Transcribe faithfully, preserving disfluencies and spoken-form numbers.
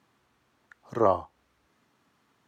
را